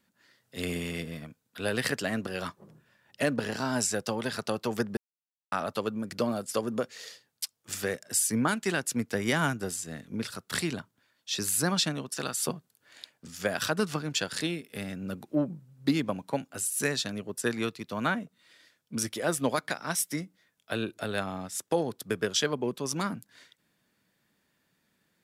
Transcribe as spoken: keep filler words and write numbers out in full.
ללכת לאין ברירה. אין ברירה, אז אתה הולך, אתה, אתה עובד ב... אתה עובד במקדונלדס, אתה עובד ב... וסימנתי לעצמי את היעד הזה, מלכתחילה, שזה מה שאני רוצה לעשות. ואחד הדברים שהכי נגעו בי במקום הזה, שאני רוצה להיות עיתונאי, זה כי אז נורא כעסתי על, על הספורט בבאר שבע באותו זמן.